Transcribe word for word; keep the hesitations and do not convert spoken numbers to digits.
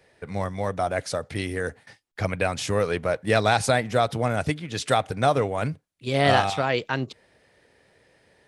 more and more about X R P here coming down shortly. But yeah, last night you dropped one, and I think you just dropped another one. Yeah, that's uh, right. And